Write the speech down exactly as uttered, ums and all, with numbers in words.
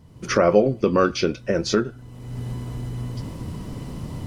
"Travel," the merchant answered.